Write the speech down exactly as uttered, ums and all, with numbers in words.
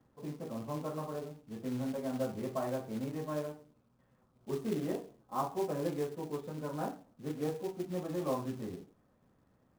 तो इससे कंफर्म करना पड़ेगा ये तीन घंटे के अंदर दे पाएगा कि नहीं दे पाएगा। उसके लिए आपको पहले गेस्ट को क्वेश्चन करना है, ये गेस्ट को कितने बजे लॉन्ड्री चाहिए।